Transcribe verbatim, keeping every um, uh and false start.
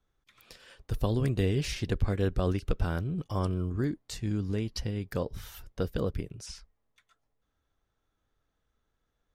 The following day she departed Balikpapan en route to Leyte Gulf, the Philippines.